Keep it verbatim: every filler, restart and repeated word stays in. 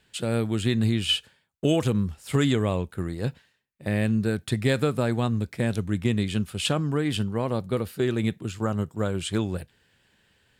uh, was in his autumn three-year-old career, and uh, together they won the Canterbury Guineas. And for some reason, Rod, I've got a feeling it was run at Rose Hill that